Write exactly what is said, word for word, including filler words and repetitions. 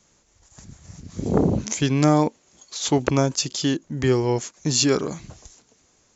финал субнатики белов zero